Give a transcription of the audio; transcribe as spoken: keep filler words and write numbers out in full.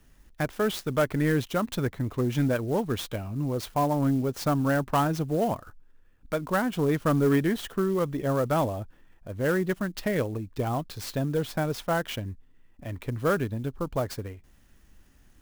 At first the buccaneers jumped to the conclusion that Wolverstone was following with some rare prize of war, but gradually from the reduced crew of the Arabella a very different tale leaked out to stem their satisfaction and convert it into perplexity.